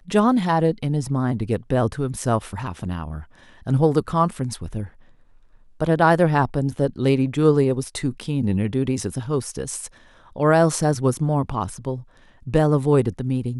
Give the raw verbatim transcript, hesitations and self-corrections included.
John had it in his mind to get Belle to himself for half an hour and hold a conference with her. But it either happened that Lady Julia was too keen in her duties as a hostess, or else, as was more possible, Belle avoided the meeting.